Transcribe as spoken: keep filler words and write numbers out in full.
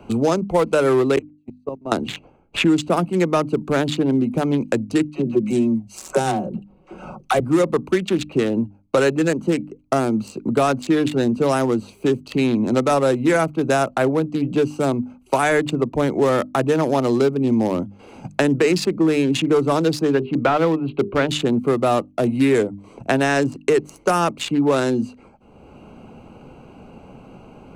There's one part that I relate to so much. She was talking about depression and becoming addicted to being sad. I grew up a preacher's kid, but I didn't take um, God seriously until I was fifteen. And about a year after that, I went through just some fire to the point where I didn't want to live anymore. And basically, she goes on to say that she battled with this depression for about a year. And as it stopped, she was